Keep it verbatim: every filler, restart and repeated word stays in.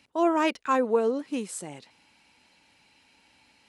"All right, I will," he said.